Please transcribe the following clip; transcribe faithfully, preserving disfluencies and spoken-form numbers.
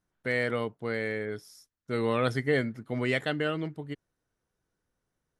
pero pues, digo, ahora sí que como ya cambiaron un poquito